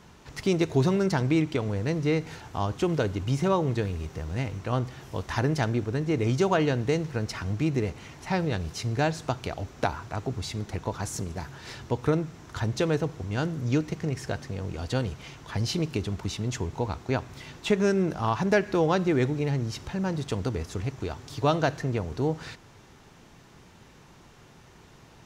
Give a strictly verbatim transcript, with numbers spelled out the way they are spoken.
특히 이제 고성능 장비일 경우에는 이제 어, 좀 더 이제 미세화 공정이기 때문에 이런 뭐 다른 장비보다 이제 레이저 관련된 그런 장비들의 사용량이 증가할 수밖에 없다라고 보시면 될 것 같습니다. 뭐 그런 관점에서 보면 이오테크닉스 같은 경우 여전히 관심 있게 좀 보시면 좋을 것 같고요. 최근 어, 한 달 동안 이제 외국인이 한 이십팔만 주 정도 매수를 했고요. 기관 같은 경우도